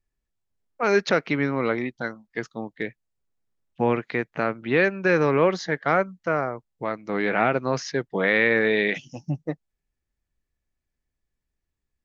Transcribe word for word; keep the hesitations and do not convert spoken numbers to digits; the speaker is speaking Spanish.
Bueno, de hecho, aquí mismo la gritan, que es como que, porque también de dolor se canta, cuando llorar no se puede.